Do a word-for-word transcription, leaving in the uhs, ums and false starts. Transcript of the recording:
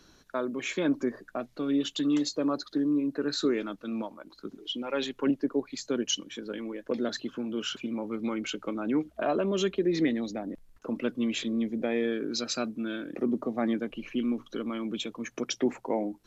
albo świętych, a to jeszcze nie jest temat, który mnie interesuje na ten moment. To znaczy, na razie polityką historyczną się zajmuje Podlaski Fundusz Filmowy w moim przekonaniu, ale może kiedyś zmienią zdanie. Kompletnie mi się nie wydaje zasadne produkowanie takich filmów, które mają być jakąś pocztówką